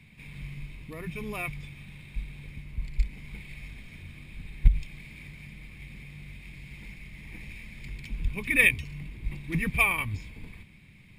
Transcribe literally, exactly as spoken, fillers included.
Rudder to the left. Hook it in with your palms.